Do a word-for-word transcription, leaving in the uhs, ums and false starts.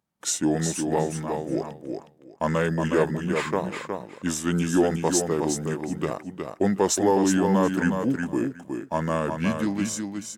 Ксиону слал набор. Она ему явно мешала. Из-за нее он поставил не туда. Он послал ее на три буквы. Она обиделась